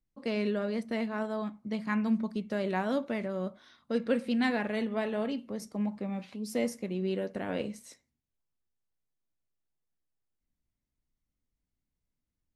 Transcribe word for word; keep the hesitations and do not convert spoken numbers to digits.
que lo había estado dejado dejando un poquito de lado, pero hoy por fin agarré el valor y pues como que me puse a escribir otra vez.